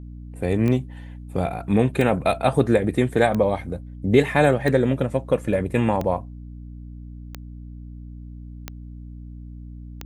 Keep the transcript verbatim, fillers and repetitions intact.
فاهمني؟ فممكن ابقى اخد لعبتين في لعبة واحدة، دي الحالة الوحيدة اللي ممكن افكر في لعبتين مع بعض.